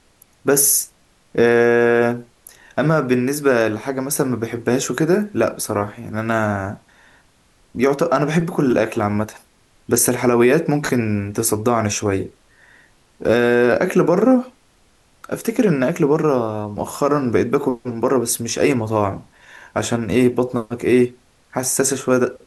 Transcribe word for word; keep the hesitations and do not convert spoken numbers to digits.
بس آه، اما بالنسبه لحاجه مثلا ما بحبهاش وكده، لا بصراحه يعني انا يعتبر انا بحب كل الاكل عامه، بس الحلويات ممكن تصدعني شويه. آه، اكل بره، افتكر ان اكل بره مؤخرا بقيت باكل من بره بس مش اي مطاعم. عشان ايه؟ بطنك ايه، حساسه شويه،